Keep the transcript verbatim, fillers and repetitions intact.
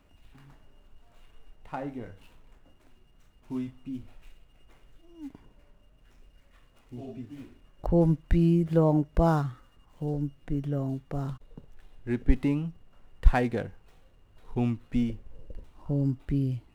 Tiger. Huipi. Khompi longpa. Humpi longpa. Repeating. Tiger. Humpi. Humpi.